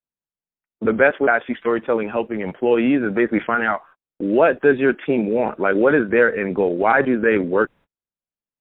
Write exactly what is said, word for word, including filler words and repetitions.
the best way I see storytelling helping employees is basically finding out what does your team want? Like, what is their end goal? Why do they work?